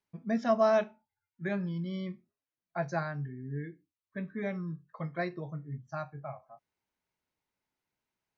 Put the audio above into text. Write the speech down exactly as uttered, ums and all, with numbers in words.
ไม่ทราบว่าเรื่องนี้นี่อาจารย์หรือเพื่อนๆคนใกล้ตัวคนอื่นทราบหรือเปล่าครับ